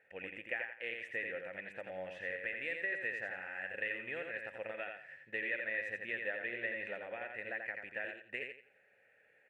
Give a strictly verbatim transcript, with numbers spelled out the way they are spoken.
política exterior. También estamos eh, pendientes de esa reunión en esta jornada de viernes diez de abril en Islamabad, en la capital de